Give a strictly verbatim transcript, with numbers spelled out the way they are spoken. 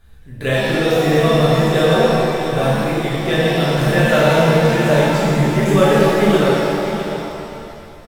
Dracula cinema बघितल्यावर रात्री एकट्याने अंधाऱ्या दारांमध्ये जायची भीतीच वाटत होती मला.